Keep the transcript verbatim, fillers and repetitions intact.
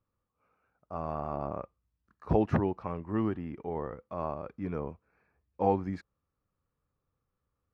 uh, cultural congruity or, uh, you know, all of these